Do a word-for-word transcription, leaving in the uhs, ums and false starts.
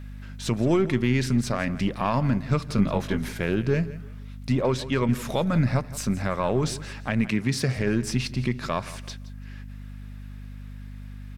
So wohl gewesen seien die armen Hirten auf dem Felde, die aus ihrem frommen Herzen heraus eine gewisse hellsichtige Kraft